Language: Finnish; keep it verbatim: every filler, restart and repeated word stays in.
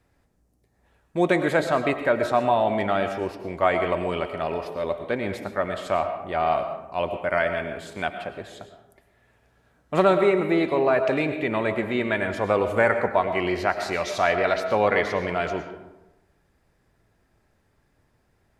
Muuten kyseessä on pitkälti sama ominaisuus kuin kaikilla muillakin alustoilla, kuten Instagramissa ja alkuperäinen Snapchatissa. Mä sanoin viime viikolla, että LinkedIn olikin viimeinen sovellus verkkopankin lisäksi, jossa ei vielä Stories-ominaisuus